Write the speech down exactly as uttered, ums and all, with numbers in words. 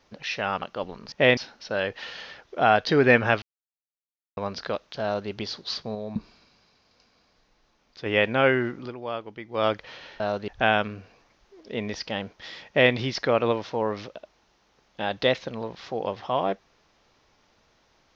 Sharnak goblins. And so uh, two of them have, the one's got uh, the Abyssal Swarm. So yeah, no little warg or big warg uh, the, um, in this game. And he's got a level four of uh, Death and a level four of Hide.